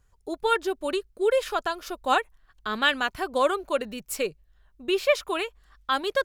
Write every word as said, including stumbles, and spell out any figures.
উপর্যুপরি কুড়ি শতাংশ কর আমার মাথা গরম করে দিচ্ছে, বিশেষ করে আমি তো